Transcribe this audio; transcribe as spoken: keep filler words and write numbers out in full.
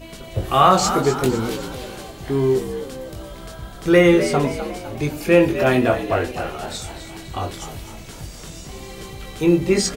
ask Bethany to play some different kind of paltas also. In this